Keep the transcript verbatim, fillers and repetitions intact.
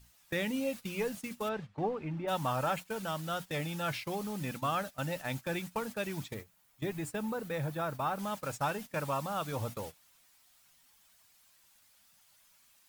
તેણીએ ટીએલસી પર go India Maharashtra નામના તેણીના શોનું નિર્માણ અને એન્કરિંગ પણ કર્યું છે, જે ડિસેમ્બર બે હજાર બારમાં પ્રસારિત કરવામાં આવ્યો હતો.